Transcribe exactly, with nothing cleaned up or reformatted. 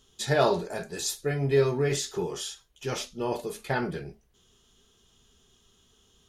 It is held at the Springdale Racecourse, just north of Camden.